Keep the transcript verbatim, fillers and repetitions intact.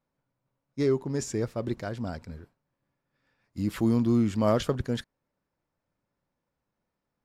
E aí eu comecei a fabricar as máquinas. E fui um dos maiores fabricantes